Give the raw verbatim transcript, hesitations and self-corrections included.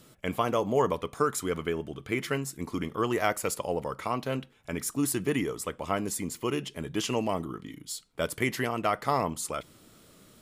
And find out more about the perks we have available to patrons, including early access to all of our content, and exclusive videos like behind the scenes footage and additional manga reviews. That's patreon dot com slash